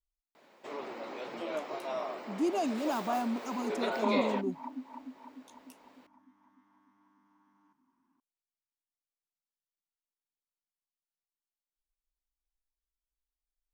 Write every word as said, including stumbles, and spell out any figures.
Gidan yana bayan makabartar Ƙarnelo.